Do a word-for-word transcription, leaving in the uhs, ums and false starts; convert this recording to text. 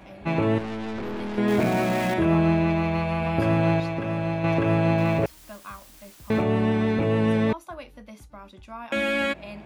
Fill out this part. So whilst I wait for this brow to dry, I'm going to go in